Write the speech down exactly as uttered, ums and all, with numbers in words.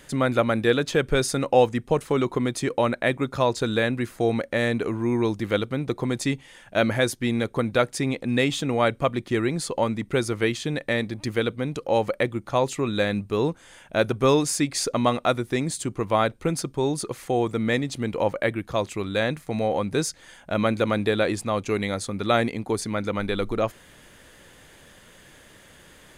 Mandla Mandela, chairperson of the Portfolio Committee on Agriculture, Land Reform and Rural Development. The committee um, has been conducting nationwide public hearings on the Preservation and Development of Agricultural Land Bill. Uh, the bill seeks, among other things, to provide principles for the management of agricultural land. For more on this, uh, Mandla Mandela is now joining us on the line. Inkosi Mandla Mandela, good afternoon.